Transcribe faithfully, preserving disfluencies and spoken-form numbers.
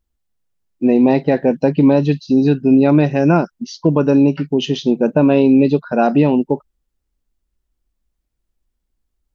नहीं, मैं क्या करता कि मैं जो चीज जो दुनिया में है ना, इसको बदलने की कोशिश नहीं करता, मैं इनमें जो खराबियां उनको